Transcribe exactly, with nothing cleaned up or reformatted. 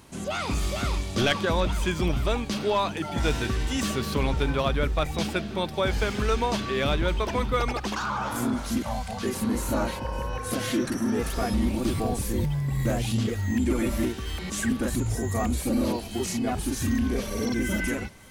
La Carotte, saison vingt-trois, épisode dix sur l'antenne de Radio Alpa cent sept point trois F M Le Mans et radio alpa point com. Vous qui entendez ce message, sachez que vous n'êtes pas libre de penser, d'agir ni de rêver. Suite à ce programme sonore, vos synapses se libéreront des interdits.